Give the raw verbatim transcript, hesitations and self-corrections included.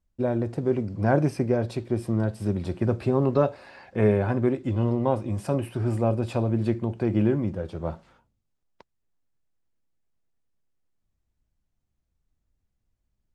ilerlete böyle neredeyse gerçek resimler çizebilecek ya da piyanoda e, hani böyle inanılmaz insanüstü hızlarda çalabilecek noktaya gelir miydi acaba?